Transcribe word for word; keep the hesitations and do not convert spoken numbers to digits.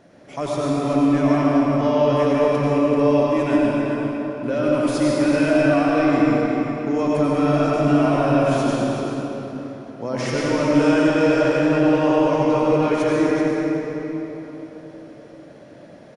حسن والنعم ظاهرة باطنة لا نحصي ثناء عليه هو كما أثنى على نفسه. وأشهد أن لا إله إلا الله وحده لا شريك له